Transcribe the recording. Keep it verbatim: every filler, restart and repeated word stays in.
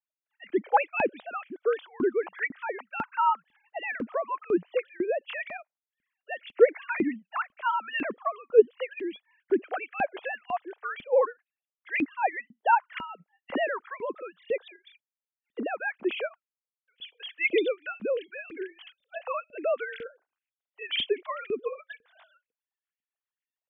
Get twenty-five percent off your first order. Go to drink hydrogen dot com and enter promo code Sixers at checkout. That's drink hydrogen dot com and enter promo code Sixers for twenty-five percent off your first order. drink hydrogen dot com and enter promo code Sixers. And now back to the show. Speaking of not knowing boundaries, I thought another interesting part of the book